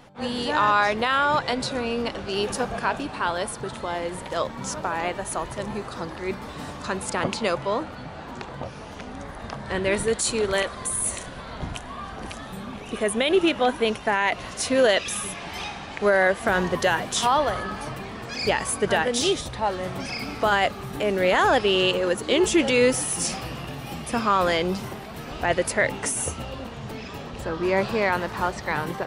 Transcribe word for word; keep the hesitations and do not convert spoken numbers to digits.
We are now entering the Topkapi Palace, which was built by the Sultan who conquered Constantinople. And there's the tulips, because many people think that tulips were from the Dutch. Holland. Yes, the Dutch. Unleashed Holland. But in reality, it was introduced to Holland by the Turks. So we are here on the palace grounds.